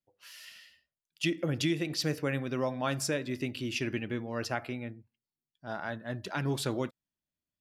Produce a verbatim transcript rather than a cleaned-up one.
Do you, I mean, do you think Smith went in with the wrong mindset? Do you think he should have been a bit more attacking? And uh, and, and and also, what